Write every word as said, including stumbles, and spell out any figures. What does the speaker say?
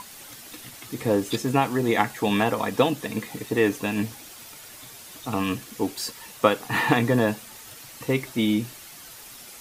because this is not really actual metal, I don't think. If it is, then, um, oops. But I'm gonna take the